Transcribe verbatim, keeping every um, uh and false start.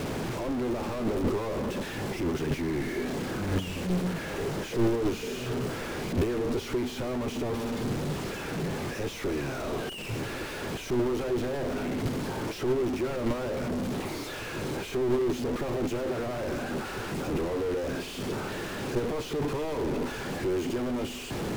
Under the hand of God, he was a Jew. So was David, the sweet psalmist of Israel. So was Isaiah. So was Jeremiah. So was the prophet Zechariah, and all the rest. The Apostle Paul, who has given us